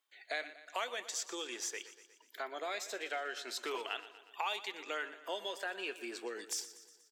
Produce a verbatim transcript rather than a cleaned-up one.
Um, I went to school, you see, and when I studied Irish in school, man, I didn't learn almost any of these words.